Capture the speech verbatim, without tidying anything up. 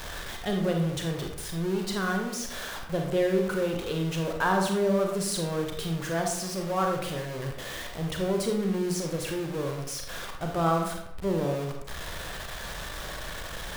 And when he turned it three times, the very great angel Azrael of the sword came dressed as a water carrier and told him the news of the three worlds, above, below,